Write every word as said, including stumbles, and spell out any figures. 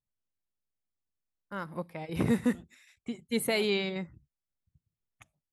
Ah, ok. Ti, ti sei...